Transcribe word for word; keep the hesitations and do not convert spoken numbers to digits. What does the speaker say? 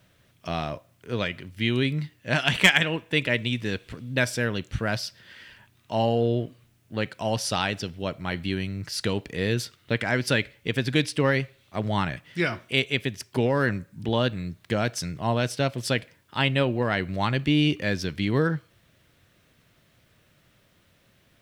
uh, like viewing. Like I don't think I need to necessarily press all like all sides of what my viewing scope is. Like I was like, if it's a good story, I want it. Yeah. If it's gore and blood and guts and all that stuff, it's like I know where I want to be as a viewer.